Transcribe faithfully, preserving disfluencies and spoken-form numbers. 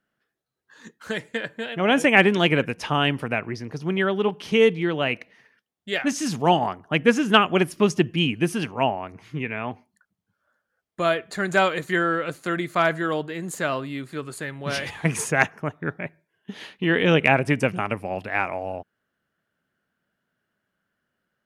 No, when I'm saying I didn't like it at the time for that reason, because when you're a little kid, you're like, yeah, this is wrong. Like, this is not what it's supposed to be. This is wrong, you know? But turns out if you're a thirty-five-year-old incel, you feel the same way. Yeah, exactly, right. Your like attitudes have not evolved at all.